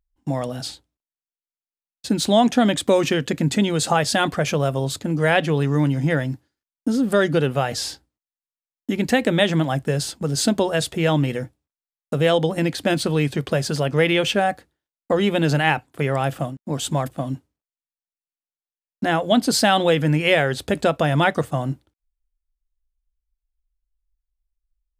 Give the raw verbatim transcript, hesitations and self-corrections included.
more or less. Since long-term exposure to continuous high sound pressure levels can gradually ruin your hearing, this is very good advice. You can take a measurement like this with a simple S P L meter, available inexpensively through places like Radio Shack, or even as an app for your iPhone or smartphone. Now, once a sound wave in the air is picked up by a microphone,